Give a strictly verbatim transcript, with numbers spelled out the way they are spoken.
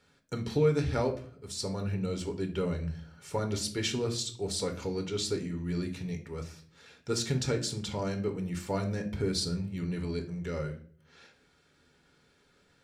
Employ the help of someone who knows what they're doing. Find a specialist or psychologist that you really connect with. This can take some time, but when you find that person, you'll never let them go.